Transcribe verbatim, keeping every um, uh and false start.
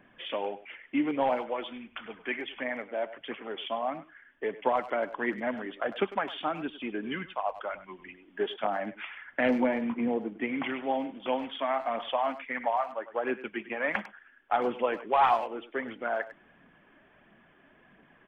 So even though I wasn't the biggest fan of that particular song, it brought back great memories. I took my son to see the new Top Gun movie this time, and when, you know, the Danger Zone song, uh, song came on, like right at the beginning, I was like, wow, this brings back